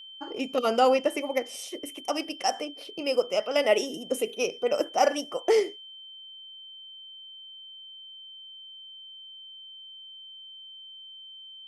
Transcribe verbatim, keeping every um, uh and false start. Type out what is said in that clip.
Y tomando agüita así como que, es que está muy picante y me gotea por la nariz y no sé qué, pero está rico.